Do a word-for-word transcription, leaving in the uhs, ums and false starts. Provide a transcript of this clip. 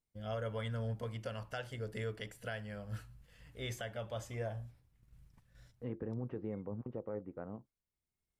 Ahora poniéndome un poquito nostálgico, te digo que extraño esa capacidad. Eh, pero es mucho tiempo, es mucha práctica, ¿no?